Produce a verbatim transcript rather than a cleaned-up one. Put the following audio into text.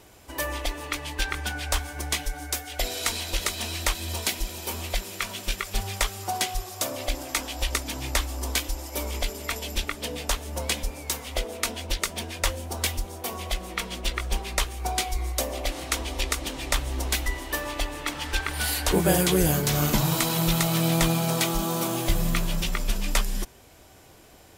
Uber